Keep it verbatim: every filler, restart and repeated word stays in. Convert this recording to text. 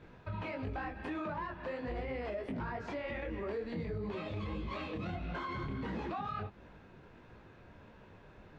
Getting back to happiness I shared with you.